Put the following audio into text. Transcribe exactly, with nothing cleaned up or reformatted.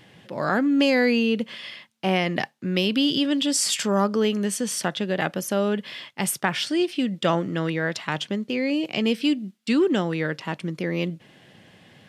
or are married and maybe even just struggling, this is such a good episode, especially if you don't know your attachment theory. And if you do know your attachment theory and